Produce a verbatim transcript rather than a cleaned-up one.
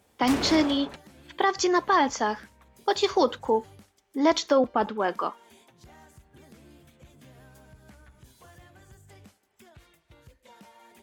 Tańczyli, wprawdzie na palcach, po cichutku, lecz do upadłego.